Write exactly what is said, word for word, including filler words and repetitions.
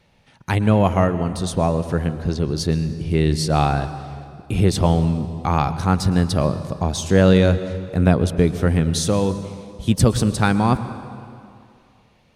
I know a hard one to swallow for him because it was in his uh, his home uh, continent of Australia, and that was big for him. So he took some time off.